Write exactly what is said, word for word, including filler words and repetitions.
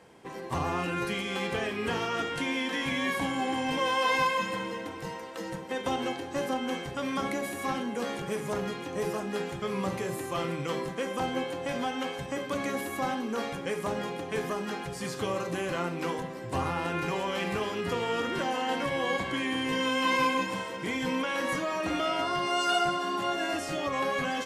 Alti pennacchi di fumo e vanno, e vanno, ma che fanno? E vanno, e vanno, ma che fanno? E vanno, e vanno, e poi che fanno? E vanno, e vanno, si scorderanno, vanno e non tornano più. In mezzo al mare solo una